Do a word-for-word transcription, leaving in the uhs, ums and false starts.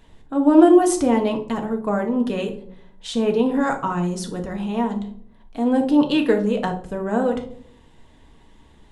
A woman was standing at her garden gate, shading her eyes with her hand and looking eagerly up the road.